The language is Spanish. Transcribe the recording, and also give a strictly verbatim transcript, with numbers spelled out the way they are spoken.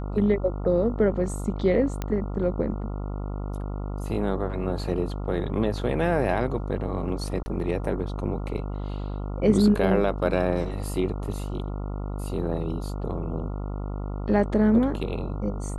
y leo todo, pero pues si quieres te, te lo cuento. Sí, no, pero no hacer spoiler. Me suena de algo, pero no sé, tendría tal vez como que Es muy... buscarla para decirte si, si la he visto o no. La trama Porque, es